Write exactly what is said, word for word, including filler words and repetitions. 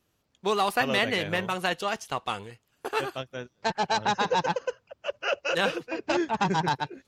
無老細 man 嘅 man 幫曬做一頭棒嘅。